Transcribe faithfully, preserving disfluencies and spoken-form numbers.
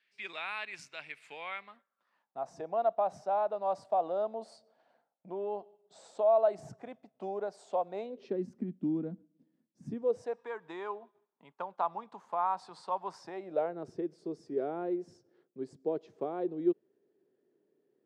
pilares da reforma. Na semana passada nós falamos no sola escritura, somente a escritura. Se você perdeu, então está muito fácil, só você ir lá nas redes sociais, no Spotify, no YouTube.